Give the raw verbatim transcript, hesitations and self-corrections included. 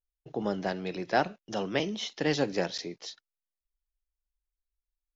Un comandant militar d'almenys tres exèrcits.